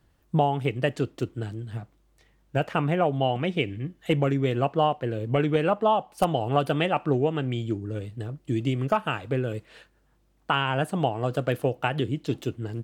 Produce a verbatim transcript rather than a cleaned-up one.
มองเห็นแต่จุดจุดนั้นครับแล้วทำให้เรามองไม่เห็นไอ้บริเวณรอบๆไปเลยบริเวณรอบๆสมองเราจะไม่รับรู้ว่ามันมีอยู่เลยนะครับอยู่ดีมันก็หายไปเลยตาและสมองเราจะไปโฟกัสอยู่ที่จุดจุดนั้น